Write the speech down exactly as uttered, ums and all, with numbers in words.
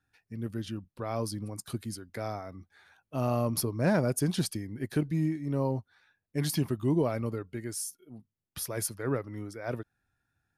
individual browsing once cookies are gone. Um, so man, that's interesting. It could be, you know, interesting for Google. I know their biggest slice of their revenue is advertising.